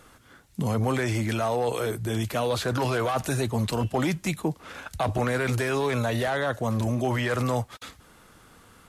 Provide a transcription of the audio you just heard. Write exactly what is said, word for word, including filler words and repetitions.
Nos hemos legislado, eh, dedicado a hacer los debates de control político, a poner el dedo en la llaga cuando un gobierno